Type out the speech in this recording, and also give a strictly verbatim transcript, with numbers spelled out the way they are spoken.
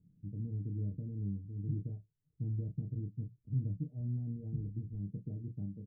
teman-teman nanti di luar sana nih untuk bisa membuat materi presentasi online yang lebih nancep lagi sampai